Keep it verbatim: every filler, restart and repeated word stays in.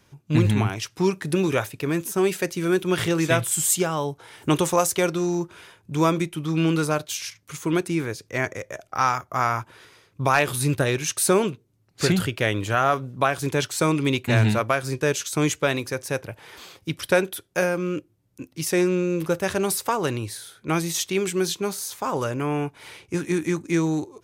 Muito uhum. mais, porque demograficamente são efetivamente uma realidade Sim. social. Não estou a falar sequer do, do âmbito do mundo das artes performativas. É, é, há, há bairros inteiros que são porto-riquenhos, há bairros inteiros que são dominicanos, uhum. há bairros inteiros que são hispânicos, etcétera. E portanto, um, isso em Inglaterra não se fala nisso. Nós existimos, mas não se fala. Não... Eu, eu, eu, eu